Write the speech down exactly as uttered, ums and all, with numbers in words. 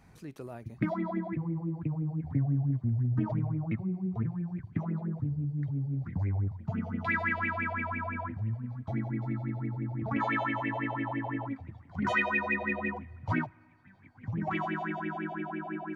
Vergeet te liken.